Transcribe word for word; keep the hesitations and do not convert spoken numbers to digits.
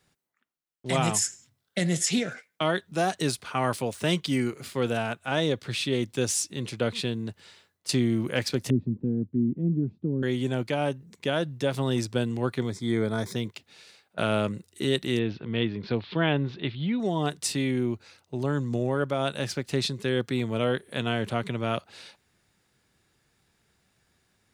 Wow. And it's, and it's here. Art, that is powerful. Thank you for that. I appreciate this introduction to expectation therapy and your story. You know, God, God definitely has been working with you, and I think um, it is amazing. So, friends, if you want to learn more about expectation therapy and what Art and I are talking about,